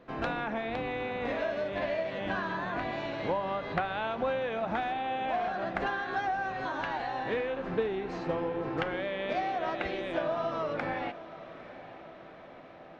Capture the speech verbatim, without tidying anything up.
My hand, you take my hand. What time we'll have, what a time we'll have. It'll be so great.